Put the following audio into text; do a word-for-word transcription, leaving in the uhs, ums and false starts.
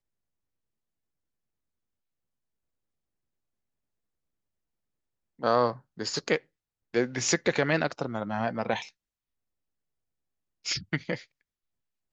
اه دي السكه، دي, دي السكه كمان اكتر من من من الرحله.